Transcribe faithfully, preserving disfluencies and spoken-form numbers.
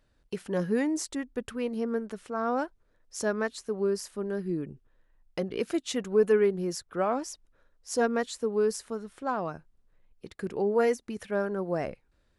If Nahun stood between him and the flower, so much the worse for Nahun. And if it should wither in his grasp, so much the worse for the flower. It could always be thrown away.